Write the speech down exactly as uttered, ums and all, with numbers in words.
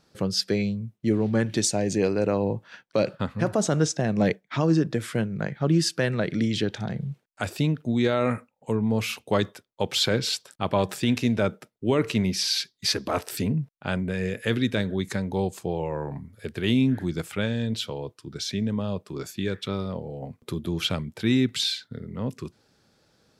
from Spain. You romanticize it a little, but uh-huh. help us understand, like, how is it different? Like, how do you spend like leisure time? I think we are almost quite obsessed about thinking that working is, is a bad thing. And uh, every time we can go for a drink with the friends or to the cinema or to the theater or to do some trips, you know, to